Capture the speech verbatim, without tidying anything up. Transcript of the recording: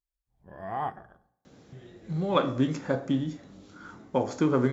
more like being happy while still having